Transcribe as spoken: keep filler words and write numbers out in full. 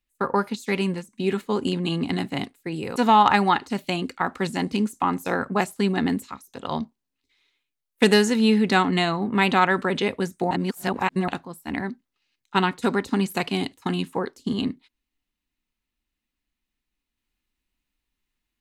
for orchestrating this beautiful evening and event for you. First of all, I want to thank our presenting sponsor, Wesley Women's Hospital. For those of you who don't know, my daughter Bridget was born at the Medical Center on October twenty-second, twenty fourteen.